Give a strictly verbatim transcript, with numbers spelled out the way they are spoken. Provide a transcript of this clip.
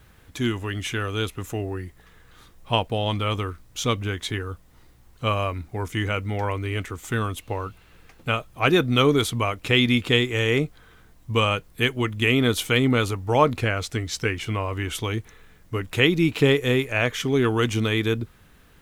too, if we can share this before we hop on to other subjects here, um, or if you had more on the interference part. Now, I didn't know this about K D K A, but it would gain its fame as a broadcasting station, obviously. But K D K A actually originated